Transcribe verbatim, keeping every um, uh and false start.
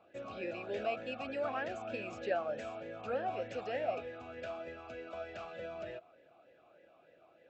Beauty will make even your house keys jealous. Drive it today.